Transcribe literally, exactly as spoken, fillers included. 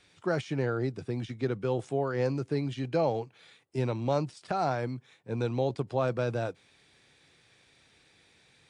discretionary, the things you get a bill for and the things you don't, in a month's time, and then multiply by that